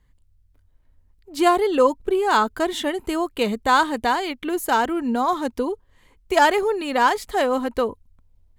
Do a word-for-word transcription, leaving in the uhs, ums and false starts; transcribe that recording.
જ્યારે લોકપ્રિય આકર્ષણ તેઓ કહેતા હતા એટલું સારું નહોતું ત્યારે હું નિરાશ થયો હતો.